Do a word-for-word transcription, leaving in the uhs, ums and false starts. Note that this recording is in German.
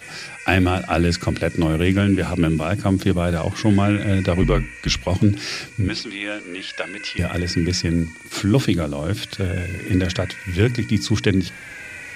Einmal alles komplett neu regeln. Wir haben im Wahlkampf, wir beide auch schon mal äh, darüber gesprochen. Müssen wir nicht, damit hier alles ein bisschen fluffiger läuft, äh, in der Stadt wirklich die Zuständigkeit